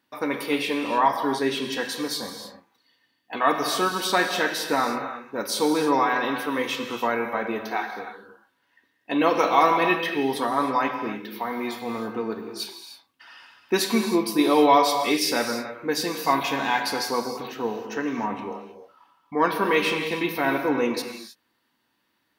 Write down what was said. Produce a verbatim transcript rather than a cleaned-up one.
authentication or authorization checks missing? And are the server-side checks done that solely rely on information provided by the attacker? And note that automated tools are unlikely to find these vulnerabilities. This concludes the OWASP A seven Missing Function Access Level Control training module. More information can be found at the links